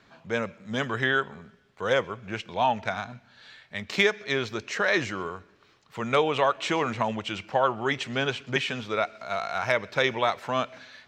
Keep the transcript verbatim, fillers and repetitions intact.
been a member here forever, just a long time. And Kip is the treasurer for Noah's Ark Children's Home, which is part of Reach Missions that I, I have a table out front.